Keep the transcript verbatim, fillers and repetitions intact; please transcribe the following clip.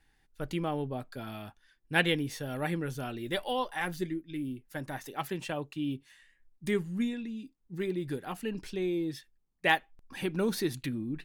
Fatima Abu Bakr, Nadia Nisa, Rahim Razali. They're all absolutely fantastic. Aflin Shauki, they're really, really good. Aflin plays that hypnosis dude